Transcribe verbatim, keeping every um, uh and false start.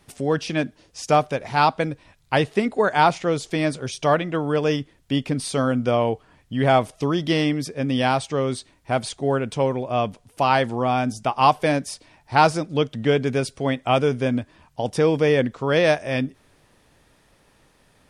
unfortunate stuff that happened. I think where Astros fans are starting to really be concerned, though, you have three games and the Astros have scored a total of five runs. The offense hasn't looked good to this point other than Altuve and Correa. And